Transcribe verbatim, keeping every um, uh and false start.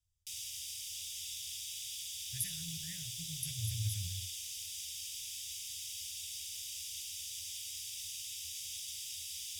वैसे आप बताएं आपको कौन सा मौसम पसंद है?